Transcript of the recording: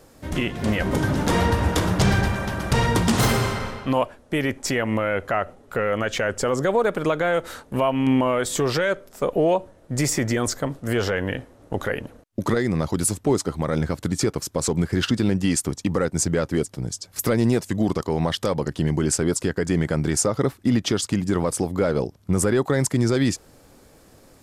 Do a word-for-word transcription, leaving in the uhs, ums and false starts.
и не было. Но перед тем, как начать разговор, я предлагаю вам сюжет о диссидентском движении в Украине. Украина находится в поисках моральных авторитетов, способных решительно действовать и брать на себя ответственность. В стране нет фигур такого масштаба, какими были советский академик Андрей Сахаров или чешский лидер Вацлав Гавел. На заре украинской независимости